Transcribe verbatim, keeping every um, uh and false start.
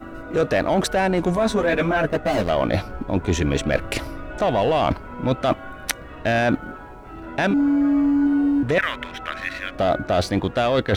Joten onko tää niinku vasureiden märkä päiväuni? On kysymysmerkki. Tavallaan, mutta ää, M- verotusta siis, jota taas niinku tää oikeastaan